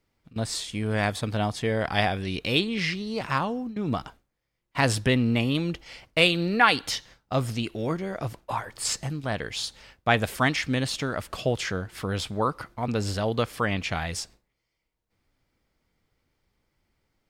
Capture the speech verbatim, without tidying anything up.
Unless you have something else here. I have the Eiji Aonuma has been named a Knight of the Order of Arts and Letters by the French Minister of Culture for his work on the Zelda franchise.